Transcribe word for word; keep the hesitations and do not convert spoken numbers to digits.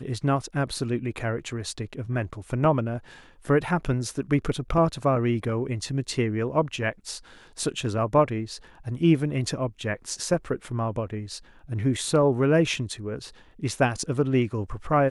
is not absolutely characteristic of mental phenomena, for it happens that we put a part of our ego into material objects, such as our bodies, and even into objects separate from our bodies, and whose sole relation to us is that of a legal proprietor.